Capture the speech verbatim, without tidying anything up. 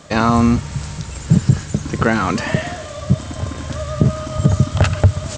down the ground.